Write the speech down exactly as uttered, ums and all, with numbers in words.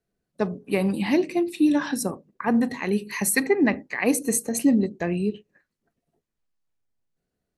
طب يعني هل كان في لحظة عدت عليك حسيت إنك عايز تستسلم للتغيير؟